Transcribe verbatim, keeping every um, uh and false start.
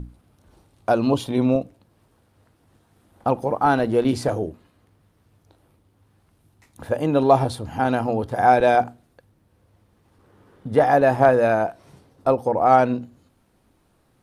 المسلم القرآن جليسه، فإن الله سبحانه وتعالى جعل هذا القرآن